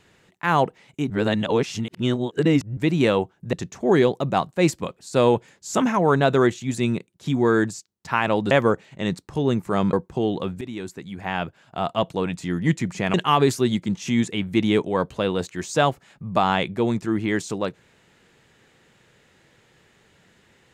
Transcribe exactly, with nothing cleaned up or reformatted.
out in the ocean in today's video, the tutorial about Facebook. So somehow or another, it's using keywords, titled, whatever, and it's pulling from or pull of videos that you have uh, uploaded to your YouTube channel. And obviously, you can choose a video or a playlist yourself by going through here, select